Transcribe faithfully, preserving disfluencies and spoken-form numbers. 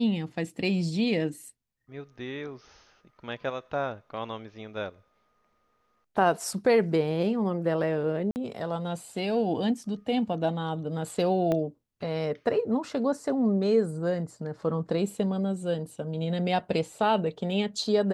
Sim, faz três dias. Meu Deus. E como é que ela tá? Qual é o nomezinho dela? Tá super bem, o nome dela é Anne. Ela nasceu antes do tempo, a danada. Nasceu. É, três, não chegou a ser um mês antes, né? Foram três semanas antes. A menina é meio apressada, que nem a tia